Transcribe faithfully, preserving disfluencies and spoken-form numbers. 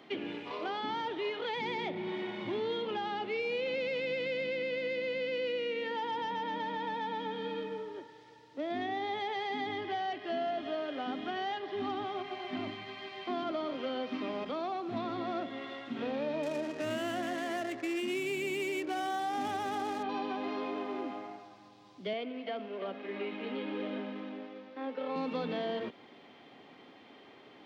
La jurée pour la vie, et dès que je l'aperçois, alors je sens dans moi mon cœur qui bat. Des nuits d'amour à plus finir, un grand bonheur.